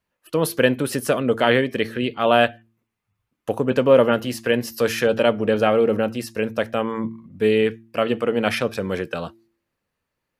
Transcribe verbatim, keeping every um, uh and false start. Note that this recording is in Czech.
v tom sprintu sice on dokáže být rychlý, ale pokud by to byl rovnatý sprint, což teda bude v závěru rovnatý sprint, tak tam by pravděpodobně našel přemožitele.